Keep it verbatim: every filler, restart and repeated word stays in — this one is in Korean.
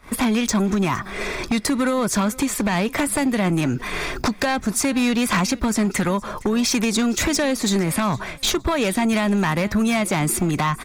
살릴 정부냐. 유튜브로 저스티스 바이 카산드라님. 국가 부채 비율이 사십 퍼센트로 오이시디 중 최저의 수준에서 슈퍼 예산이라는 말에 동의하지 않습니다.